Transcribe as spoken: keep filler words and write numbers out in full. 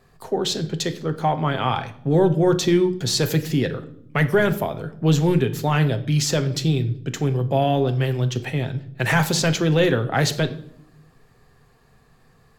course in particular caught my eye. World War Two Pacific Theater. My grandfather was wounded flying a B seventeen between Rabaul and mainland Japan, and half a century later, I spent